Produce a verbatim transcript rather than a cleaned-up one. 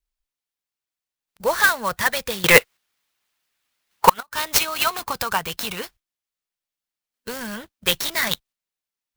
ご飯を食べている。この漢字を読むことができる？ううん、できない。